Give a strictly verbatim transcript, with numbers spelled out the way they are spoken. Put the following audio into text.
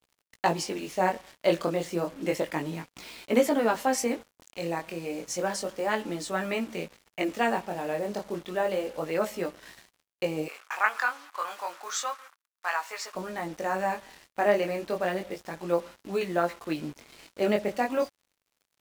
a visibilizar el comercio de cercanía. En esta nueva fase, en la que se va a sortear mensualmente entradas para los eventos culturales o de ocio, eh, arrancan con un concurso para hacerse con una entrada para el evento, para el espectáculo We Love Queen. Es un espectáculo